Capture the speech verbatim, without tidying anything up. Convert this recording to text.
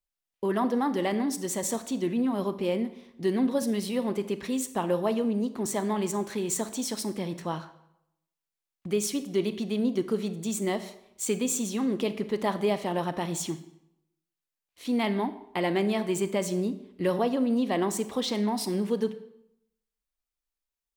Au lendemain de l'annonce de sa sortie de l'Union européenne, de nombreuses mesures ont été prises par le Royaume-Uni concernant les entrées et sorties sur son territoire. Des suites de l'épidémie de covid dix-neuf, ces décisions ont quelque peu tardé à faire leur apparition. Finalement, à la manière des États-Unis, le Royaume-Uni va lancer prochainement son nouveau document